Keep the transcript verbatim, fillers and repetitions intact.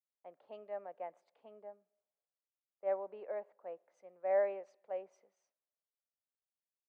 and kingdom against kingdom. There will be earthquakes in various places.